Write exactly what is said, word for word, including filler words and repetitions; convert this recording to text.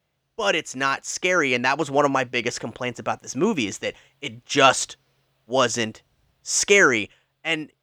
but it's not scary, and that was one of my biggest complaints about this movie, is that it just wasn't scary. And